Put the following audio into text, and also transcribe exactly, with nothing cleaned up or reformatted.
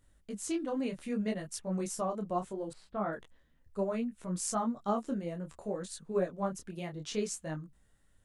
It seemed only a few minutes when we saw the buffalo start, going from some of the men, of course, who at once began to chase them.